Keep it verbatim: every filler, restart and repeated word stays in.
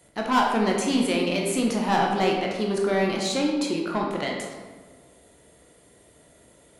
Apart from the teasing, it seemed to her of late that he was growing a shade too confident.